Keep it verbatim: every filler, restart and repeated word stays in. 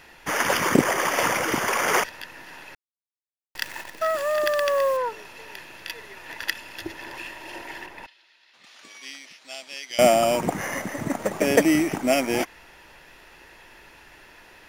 Feliz navegar, feliz navegar.